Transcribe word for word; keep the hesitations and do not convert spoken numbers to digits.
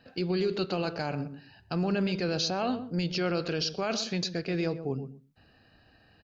i bulliu tota la carn, amb una mica de sal, mitja hora o tres quarts fins que quedi al punt.